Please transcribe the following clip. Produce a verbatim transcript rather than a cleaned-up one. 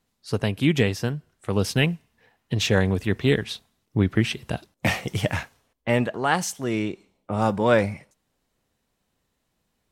So thank you, Jason, for listening and sharing with your peers. We appreciate that. Yeah. And lastly, oh boy,